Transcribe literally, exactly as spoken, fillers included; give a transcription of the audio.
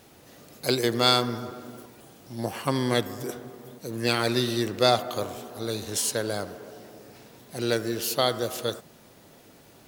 الإمام محمد بن علي الباقر عليه السلام، الذي صادفت